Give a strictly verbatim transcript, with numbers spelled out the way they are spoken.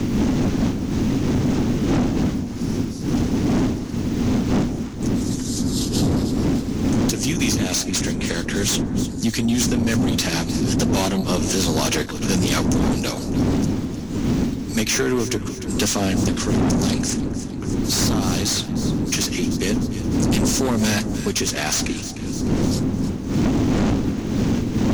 To view these ASCII string characters, you can use the Memory tab at the bottom of VisiLogic within the output window. Make sure to have de defined the correct length, size, which is eight bit, and format, which is ASCII.